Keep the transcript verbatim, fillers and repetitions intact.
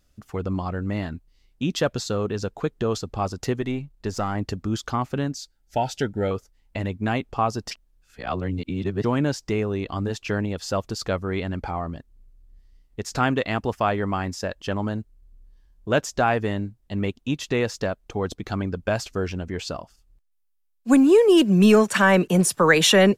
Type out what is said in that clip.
for the modern man. Each episode is a quick dose of positivity designed to boost confidence, foster growth, and ignite positivity. Join us daily on this journey of self-discovery and empowerment. It's time to amplify your mindset, gentlemen. Let's dive in and make each day a step towards becoming the best version of yourself. When you need mealtime inspiration,